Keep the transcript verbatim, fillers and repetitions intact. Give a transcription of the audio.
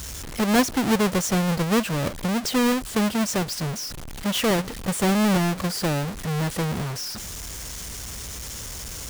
It must be either the same individual, immaterial thinking substance, in short, the same numerical soul and nothing else.